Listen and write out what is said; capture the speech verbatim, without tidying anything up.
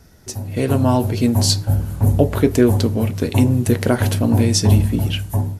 helemaal begint opgetild te worden in de kracht van deze rivier.